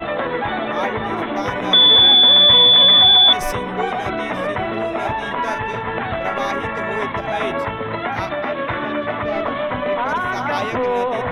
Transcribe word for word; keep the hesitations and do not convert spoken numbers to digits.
सिंगो नदी सिंधु नदी तक प्रवाहित होइत अछि आ अन्य नदी तक एकर सहायक नदी